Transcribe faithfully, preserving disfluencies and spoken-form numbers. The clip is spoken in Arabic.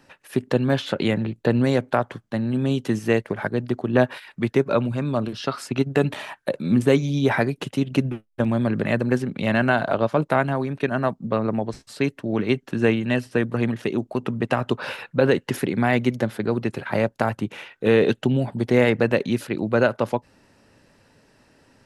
في التنمية الش... يعني التنمية بتاعته، تنمية الذات والحاجات دي كلها بتبقى مهمة للشخص جدا. زي حاجات كتير جدا مهمة للبني آدم لازم، يعني أنا غفلت عنها. ويمكن أنا ب... لما بصيت ولقيت زي ناس زي إبراهيم الفقي والكتب بتاعته بدأت تفرق معايا جدا في جودة الحياة بتاعتي. آه، الطموح بتاعي بدأ يفرق، وبدأت أفكر